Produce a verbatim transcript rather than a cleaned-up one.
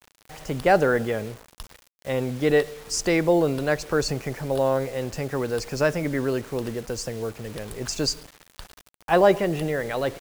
together again and get it stable, and the next person can come along and tinker with this, because I think it'd be really cool to get this thing working again. It's just, I like engineering. I like